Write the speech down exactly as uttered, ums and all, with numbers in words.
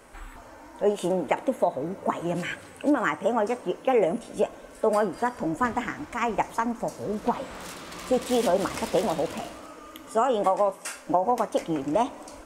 我以前入啲貨好貴啊嘛，咁啊賣俾我一月一兩次啫。到我而家同翻得行街入新貨好貴，即係知佢賣得比我好平，所以我個我嗰個職員咧